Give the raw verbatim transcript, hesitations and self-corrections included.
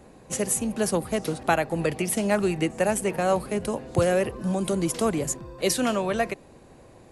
Ser simples objetos para convertirse en algo y detrás de cada objeto puede haber un montón de historias. Es una novela que